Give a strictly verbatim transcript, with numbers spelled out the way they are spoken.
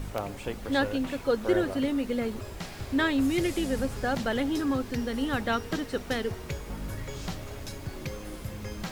నాకు ఇంకా కొద్ది రోజులే మిగిలాయి. నా ఇమ్యూనిటీ వ్యవస్థ బలహీనమవుతుందని ఆ డాక్టర్ చెప్పారు.